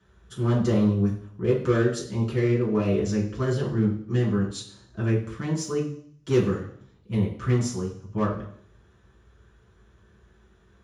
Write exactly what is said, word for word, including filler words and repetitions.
one dainty with red birds, and carry it away as a pleasant remembrance of a princely giver in a princely apartment.